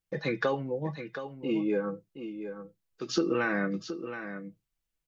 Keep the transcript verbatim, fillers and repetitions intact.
cái thành công đúng không? Thành công đúng Thì không? ờ, thì ờ, thực sự là thực sự là